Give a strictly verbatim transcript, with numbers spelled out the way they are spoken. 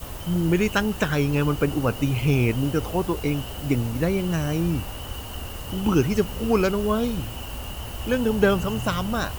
มึงไม่ได้ตั้งใจไงมันเป็นอุบัติเหตุมึงจะโทษตัวเองอย่างนี้ได้ยังไงกูเบื่อที่จะพูดแล้วนะเว้ยเรื่องเดิมๆซ้ำๆอ่ะ